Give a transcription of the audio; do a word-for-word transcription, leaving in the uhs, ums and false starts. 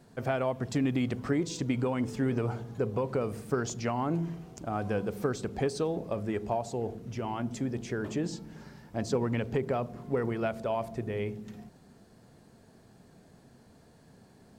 I've had opportunity to preach, to be going through the, the book of First John, uh, the, the first epistle of the Apostle John to the churches. And so we're going to pick up where we left off today.